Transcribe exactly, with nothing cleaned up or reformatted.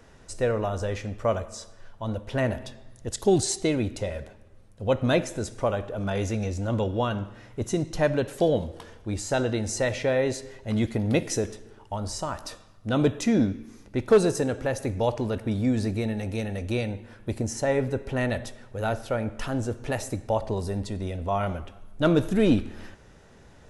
sterilization products on the planet. It's called SteriTab. What makes this product amazing is, number one, it's in tablet form. We sell it in sachets and you can mix it on site. Number two, because it's in a plastic bottle that we use again and again and again, we can save the planet without throwing tons of plastic bottles into the environment. Number three,